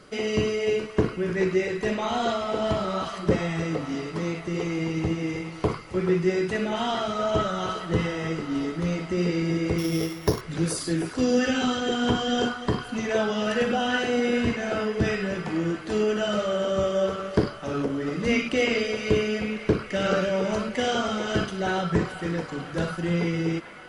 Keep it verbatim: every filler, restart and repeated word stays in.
وبدأت مع أحلى يمتي وبدأت مع أحلى يمتي دوس في الكورة ننور بعين أول بطولة أول كيم كارون كات لعبت في الكوب دافري